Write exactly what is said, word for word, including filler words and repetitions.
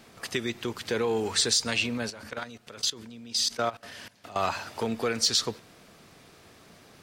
aktivitu, kterou se snažíme zachránit pracovní místa a konkurenceschopnost